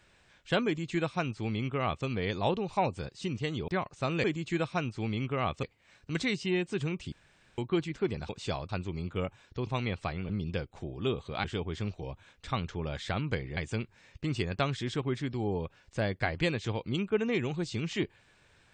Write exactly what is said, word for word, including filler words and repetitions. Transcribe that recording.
陕北地区的汉族民歌啊，分为劳动号子、信天游调三类。北地区的汉族民歌啊，分那么这些自成体有各具特点的小汉族民歌，都方面反映人民的苦乐和爱社会生活，唱出了陕北人爱憎，并且呢，当时社会制度在改变的时候，民歌的内容和形式